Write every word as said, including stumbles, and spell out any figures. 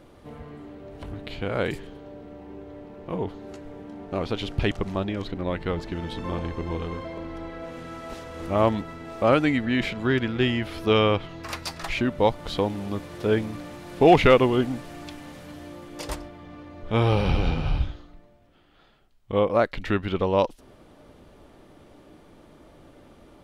Okay. Oh. Oh, is that just paper money? I was gonna like, I was giving him some money, but whatever. Um, I don't think you should really leave the shoebox on the thing. Foreshadowing! Well, that contributed a lot.